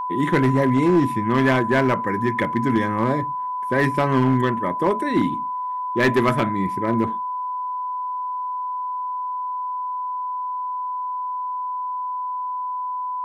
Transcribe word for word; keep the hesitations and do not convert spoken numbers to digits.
Híjole, ya bien, y si no, ya, ya la perdí el capítulo, ya no, eh. Pues ahí están un buen ratote y, y ahí te vas administrando.